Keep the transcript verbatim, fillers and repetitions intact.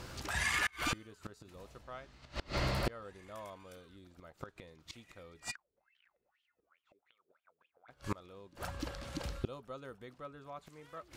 Judas versus Ultra Pride. You already know I'm gonna use my freaking cheat codes. My little little brother or big brother's watching me, bro.